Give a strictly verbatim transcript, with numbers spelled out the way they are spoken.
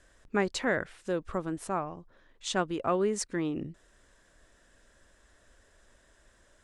My turf, though Provençal, shall be always green.